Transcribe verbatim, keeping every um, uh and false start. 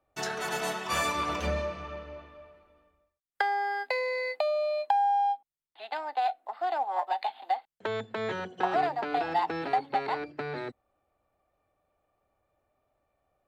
お風呂の線は来ましたか？